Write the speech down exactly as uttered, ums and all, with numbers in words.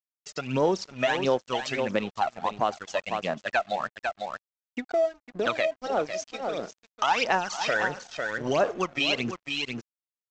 It's the most manual filtering of any platform. I'll pause for a second again. I got more. I got more. Keep going. Keep going. Okay. No, okay. Just keep going. I asked her what would be an